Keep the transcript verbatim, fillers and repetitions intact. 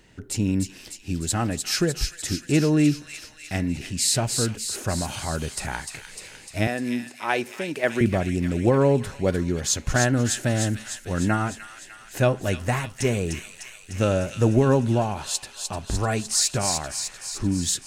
He was on a trip to Italy, and he suffered from a heart attack. And I think everybody in the world, whether you're a Sopranos fan or not, felt like that day the the world lost a bright star whose